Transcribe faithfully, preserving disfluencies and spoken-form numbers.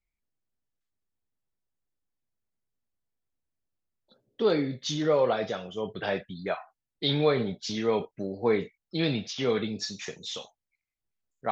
对于肌肉来讲，我说不太必要，因为你肌肉不会，因为你肌肉一定吃全熟，